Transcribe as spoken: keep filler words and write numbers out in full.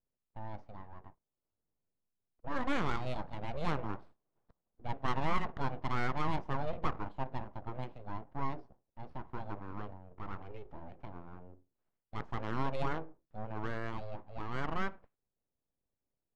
Es la buena. No, nada, digo, que veríamos de perder contra Arabia Saudita, por suerte nos tocó México después. Eso fue como, bueno, un caramelito, ¿viste? Como la zanahoria que uno va y, y agarra.